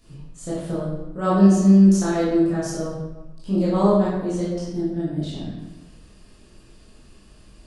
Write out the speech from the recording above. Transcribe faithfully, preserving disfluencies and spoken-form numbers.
said Philip. Robinson sighed Newcastle. Can give all requisite information.